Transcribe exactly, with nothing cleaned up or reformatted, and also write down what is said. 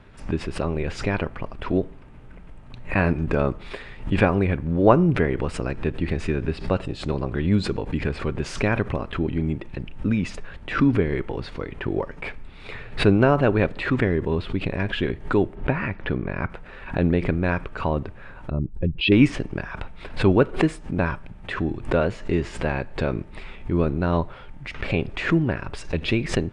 This is only a scatter plot tool. And uh, if I only had one variable selected, you can see that this button is no longer usable, because for the scatter plot tool, you need at least two variables for it to work. So now that we have two variables, we can actually go back to map and make a map called um, adjacent map. So what this map tool does is that um, you will now paint two maps adjacent